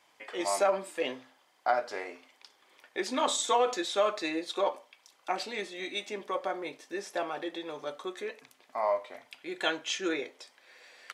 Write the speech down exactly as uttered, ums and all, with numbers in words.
It's on. something. Ade. It's not salty, salty. It's got, at least you're eating proper meat. This time I didn't overcook it. Oh, okay. You can chew it.